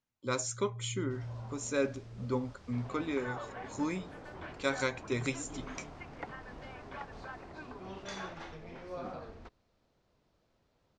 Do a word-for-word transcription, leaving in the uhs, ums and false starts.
La sculpture possède donc une couleur rouille caractéristique.